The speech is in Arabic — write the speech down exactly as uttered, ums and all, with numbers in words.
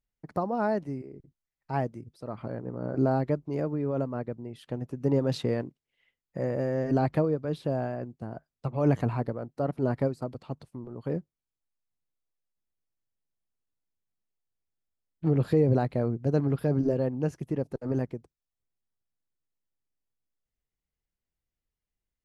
طعمها عادي. عادي بصراحة يعني، ما لا عجبني قوي ولا ما عجبنيش، كانت الدنيا ماشية يعني. آه، العكاوي يا باشا انت. طب هقول لك على حاجة بقى، انت تعرف ان العكاوي ساعات بتحط في الملوخية؟ ملوخية بالعكاوي بدل ملوخية بالأرانب، ناس كتيرة بتعملها كده.